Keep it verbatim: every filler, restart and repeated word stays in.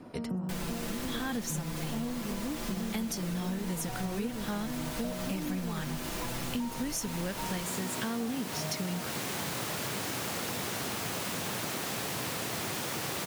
part of something, and to know there's a career path for everyone. Inclusive workplaces are linked to inclusive